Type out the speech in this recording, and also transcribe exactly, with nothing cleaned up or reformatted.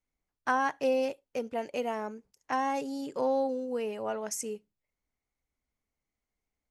A, E, en plan, era A, I, O, U, E o algo así.